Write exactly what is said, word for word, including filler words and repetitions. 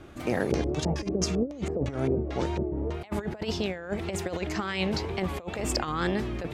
area, which I think is really so very important. Everybody here is really kind and focused on the